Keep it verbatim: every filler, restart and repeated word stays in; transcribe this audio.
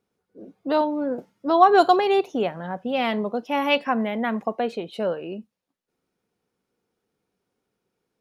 เบล เบลว่าเบลก็ไม่ได้เถียงนะคะพี่แอน เบลก็แค่ให้คำแนะนำเขาไปเฉย ๆ